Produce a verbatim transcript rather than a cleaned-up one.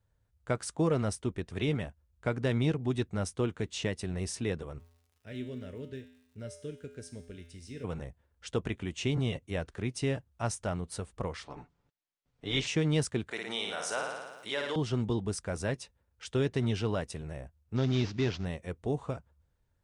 Как скоро наступит время, когда мир будет настолько тщательно исследован, а его народы настолько космополитизированы, что приключения и открытия останутся в прошлом. Еще несколько дней назад я должен был бы сказать, что это нежелательная, но неизбежная эпоха,